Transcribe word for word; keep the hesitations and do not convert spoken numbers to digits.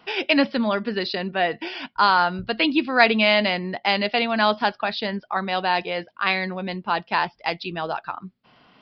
in a similar position. But um, but thank you for writing in. And, and if anyone else has questions, our mailbag is iron women podcast at gmail dot com.